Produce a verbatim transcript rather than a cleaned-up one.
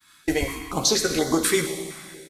giving consistently good feedback.